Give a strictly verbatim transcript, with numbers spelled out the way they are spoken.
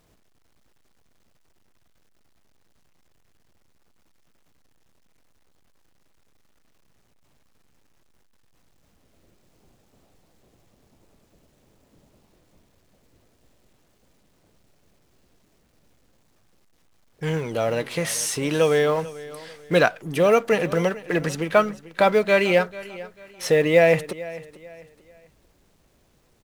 Mm, la verdad que sí lo veo. Mira, yo lo pri- el primer, el principal cam- cambio que haría sería esto.